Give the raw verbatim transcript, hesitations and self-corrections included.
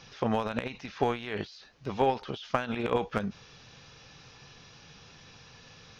For more than eighty-four years, the vault was finally opened.